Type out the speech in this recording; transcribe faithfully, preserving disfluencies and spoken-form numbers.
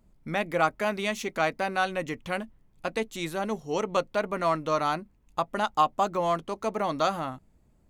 ਮੈਂ ਗ੍ਰਾਹਕਾਂ ਦੀਆਂ ਸ਼ਿਕਾਇਤਾਂ ਨਾਲ ਨਜਿੱਠਣ ਅਤੇ ਚੀਜ਼ਾਂ ਨੂੰ ਹੋਰ ਬਦਤਰ ਬਣਾਉਣ ਦੌਰਾਨ ਆਪਣਾ ਆਪਾ ਗੁਆਉਣ ਤੋਂ ਘਬਰਾਉਂਦਾ ਹਾਂ।